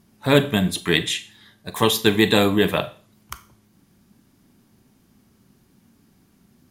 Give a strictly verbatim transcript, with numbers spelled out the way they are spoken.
Herdman's Bridge across the Rideau River.